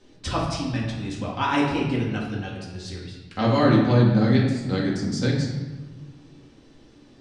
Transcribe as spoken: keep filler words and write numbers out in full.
tough team mentally as well. I, I can't get enough of the Nuggets in this series. I've already played Nuggets, Nuggets in six.